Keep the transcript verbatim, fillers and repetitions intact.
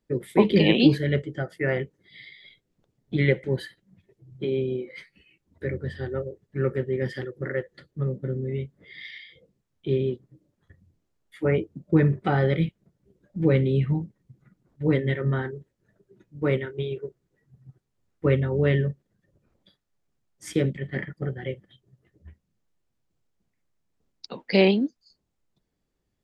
Yo fui Ok. quien le puse el epitafio a él y le puse, y espero que sea lo, lo que diga sea lo correcto, no me acuerdo muy bien. Y fue buen padre, buen hijo, buen hermano, buen amigo, buen abuelo, siempre te recordaremos. Ok.